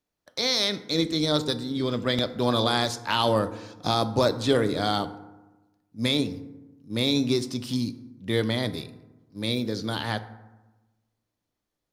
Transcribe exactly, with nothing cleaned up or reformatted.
and anything else that you want to bring up during the last hour. Uh, but Jerry, uh, Maine, Maine gets to keep their mandate. Maine does not have